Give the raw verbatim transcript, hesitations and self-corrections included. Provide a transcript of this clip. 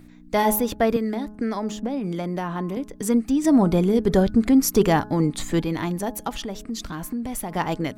Da es sich bei den Märkten um Schwellenländer handelt, sind diese Modelle bedeutend günstiger und für den Einsatz auf schlechten Straßen besser geeignet.